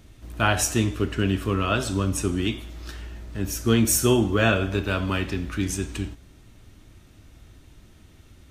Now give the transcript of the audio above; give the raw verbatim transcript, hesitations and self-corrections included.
fasting for twenty-four hours once a week. And it's going so well that I might increase it to